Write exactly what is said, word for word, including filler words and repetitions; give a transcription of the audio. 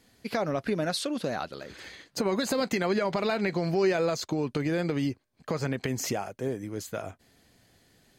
Riccardo, la prima in assoluto è Adelaide. Insomma, questa mattina vogliamo parlarne con voi all'ascolto, chiedendovi cosa ne pensiate di questa